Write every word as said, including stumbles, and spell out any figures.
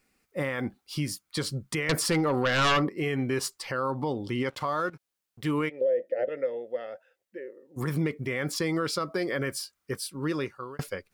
And he's just dancing around in this terrible leotard, doing like, I don't know, uh, rhythmic dancing or something. And it's it's really horrific.